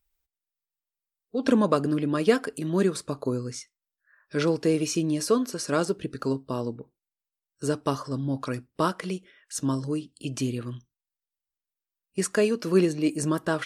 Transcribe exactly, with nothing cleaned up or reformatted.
Утром обогнули маяк, и море успокоилось. Желтое весеннее солнце сразу припекло палубу. Запахло мокрой паклей, смолой и деревом. Из кают вылезли измотавшиеся